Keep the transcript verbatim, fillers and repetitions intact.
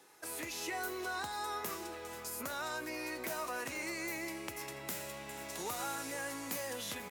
Священном с нами говорит пламя не сжигает.